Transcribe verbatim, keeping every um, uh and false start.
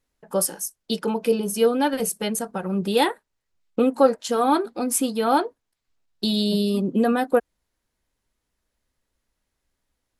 cosas y como que les dio una despensa para un día, un colchón, un sillón y no me acuerdo